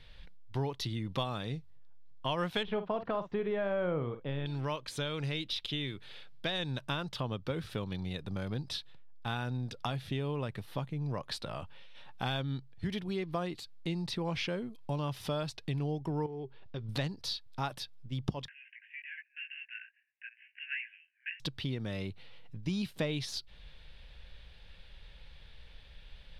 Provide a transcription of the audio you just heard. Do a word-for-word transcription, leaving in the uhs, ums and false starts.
Brought to you by our official podcast studio in Rockzone H Q. Ben and Tom are both filming me at the moment, and I feel like a fucking rock star. Um, who did we invite into our show on our first inaugural event at the podcast studio? None other than Mister P M A, the face